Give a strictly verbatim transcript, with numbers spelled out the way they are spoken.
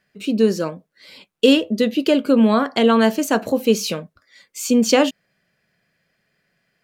Depuis deux ans et depuis quelques mois, elle en a fait sa profession. Cynthia